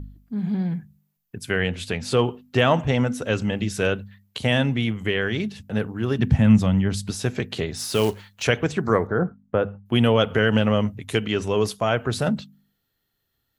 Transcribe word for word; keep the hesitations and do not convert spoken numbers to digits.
Mm-hmm. It's very interesting. So down payments, as Mindy said, can be varied, and it really depends on your specific case. So check with your broker, but we know at bare minimum, it could be as low as five percent.